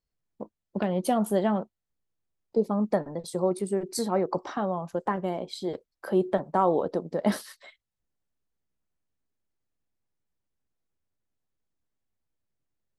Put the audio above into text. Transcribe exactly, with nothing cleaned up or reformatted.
我感觉这样子让对方等的时候，就是至少有个盼望，说大概是可以等到我，对不对？